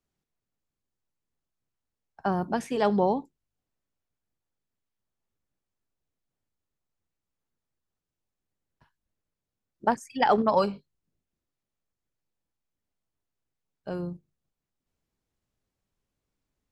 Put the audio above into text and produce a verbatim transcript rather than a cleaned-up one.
Ờ, bác sĩ là ông bố. Bác sĩ là ông nội. Ừ.